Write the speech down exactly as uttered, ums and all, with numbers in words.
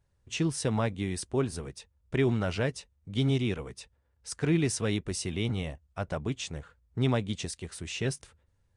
Учился магию использовать, приумножать, генерировать, скрыли свои поселения от обычных, немагических существ,